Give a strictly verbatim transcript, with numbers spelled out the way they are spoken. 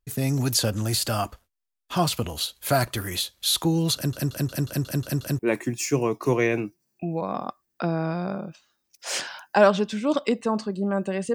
everything would suddenly stop. Hospitals, factories, schools, and and and and and and and. and... La culture coréenne. Wow. Euh... Alors, j'ai toujours été entre guillemets intéressée